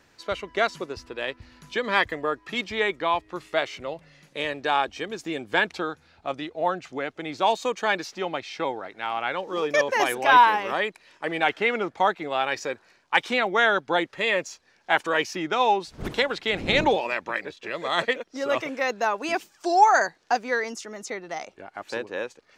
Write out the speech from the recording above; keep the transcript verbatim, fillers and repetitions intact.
Special guest with us today, Jim Hackenberg, P G A golf professional, and uh, Jim is the inventor of the Orange Whip, and he's also trying to steal my show right now, and I don't really know if I like it, right? I mean, I came into the parking lot and I said, I can't wear bright pants after I see those. The cameras can't handle all that brightness, Jim, all right? You're so. looking good, though. We have four of your instruments here today. Yeah, absolutely. Fantastic.